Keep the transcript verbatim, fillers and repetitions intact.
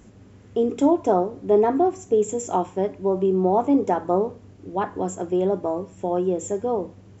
In total, the number of spaces offered will be more than double what was available four years ago